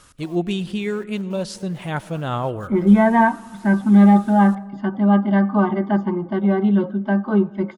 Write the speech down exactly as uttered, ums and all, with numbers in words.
It will be here in less than half an hour. Egia da, osasun arazoak esate baterako arreta sanitarioari lotutako infekzio